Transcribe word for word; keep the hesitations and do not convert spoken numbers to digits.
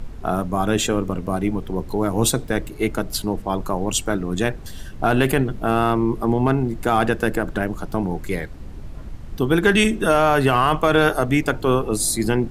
बारिश और बर्फबारी मुतवक्को है। हो सकता है कि एक अद स्नोफॉल का और स्पेल हो जाए, आ, लेकिन अमूमन कहा जाता है कि अब टाइम ख़त्म हो गया है। तो बिल्कुल जी, यहाँ पर अभी तक तो सीज़न